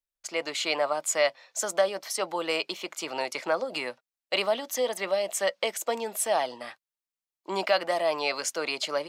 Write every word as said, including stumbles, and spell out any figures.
Следующая инновация создает все более эффективную технологию, революция развивается экспоненциально. Никогда ранее в истории человечества